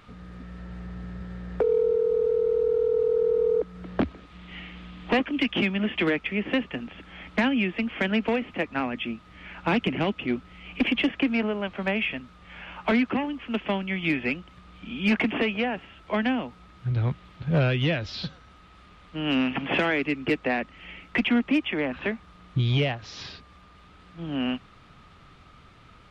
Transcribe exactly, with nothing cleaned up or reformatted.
Welcome to Cumulus Directory Assistance, now using friendly voice technology. I can help you if you just give me a little information. Are you calling from the phone you're using? You can say yes or no. No. Uh, yes. Hmm, I'm sorry I didn't get that. Could you repeat your answer? Yes. Hmm.